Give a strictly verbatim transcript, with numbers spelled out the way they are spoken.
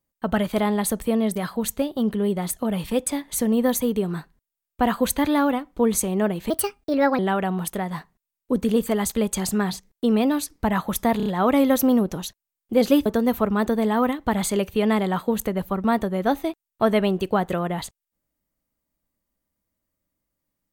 Aparecerán las opciones de ajuste, incluidas hora y fecha, sonidos e idioma. Para ajustar la hora, pulse en hora y fecha y luego en la hora mostrada. Utilice las flechas más y menos para ajustar la hora y los minutos. Deslice el botón de formato de la hora para seleccionar el ajuste de formato de doce o de veinticuatro horas.